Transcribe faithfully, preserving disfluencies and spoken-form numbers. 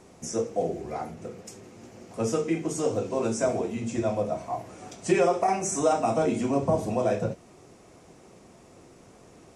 是偶然的。可是并不是很多人像我运气那么的好。结果当时啊拿到羽球拍报什么来的？